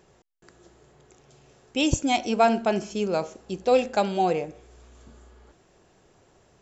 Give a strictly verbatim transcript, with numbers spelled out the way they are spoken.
песня иван панфилов и только море